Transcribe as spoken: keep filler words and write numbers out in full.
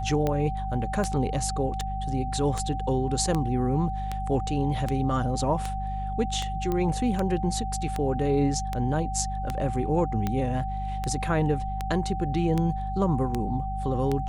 Joy and a cousinly escort to the exhausted old assembly room, fourteen heavy miles off, which, during three hundred sixty-four days and nights of every ordinary year, is a kind of Antipodean lumber room full of old